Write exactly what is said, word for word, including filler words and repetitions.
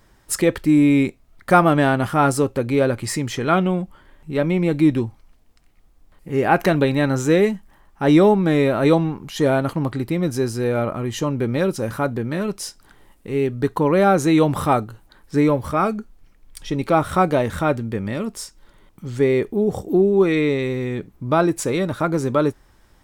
סקפטי כמה מההנחה הזאת תגיע לכיסים שלנו, ימים יגידו. עד כאן בעניין הזה. היום, היום שאנחנו מקליטים את זה, זה הראשון במרץ, האחד במרץ. בקוריאה זה יום חג. זה יום חג שנקרא חג האחד במרץ, והוא הוא, בא לציין, החג הזה בא לציין,